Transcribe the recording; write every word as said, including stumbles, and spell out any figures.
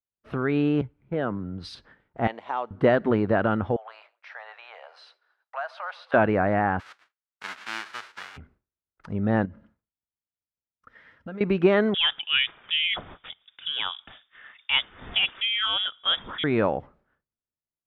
three hymns and how deadly that unholy Trinity is. Bless our study, I ask. In Jesus' name. Amen. Let me begin with Creole.